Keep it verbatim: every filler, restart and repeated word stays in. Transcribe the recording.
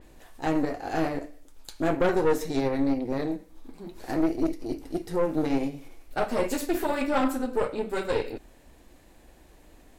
And uh, my brother was here in England, mm-hmm. and he, he, he told me... Okay, just before we go on to the bro- your brother,